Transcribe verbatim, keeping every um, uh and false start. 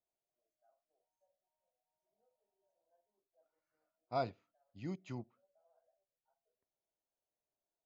альф ютуб